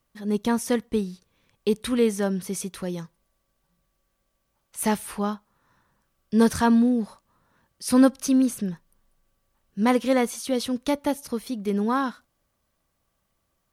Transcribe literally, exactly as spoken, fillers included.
n'est qu'un seul pays, et tous les hommes ses citoyens. Sa foi, notre amour, son optimisme, malgré la situation catastrophique des Noirs,